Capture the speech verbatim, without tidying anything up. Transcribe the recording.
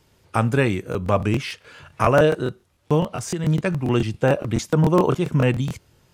Andrej Babiš, ale to asi není tak důležité. Když jste mluvil o těch médiích,